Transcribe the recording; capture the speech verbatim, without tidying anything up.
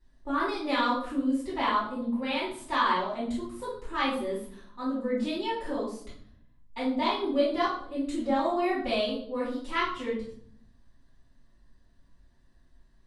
Bonnet now cruised about in grand style and took some prizes on the Virginia coast, and then went up into Delaware Bay, where he captured